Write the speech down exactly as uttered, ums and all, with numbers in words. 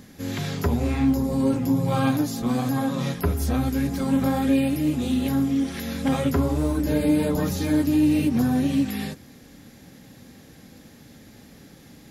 Om Bhurbhuvah Swaha Tatsaviturvarenyam Bhargo Devasya Dhimai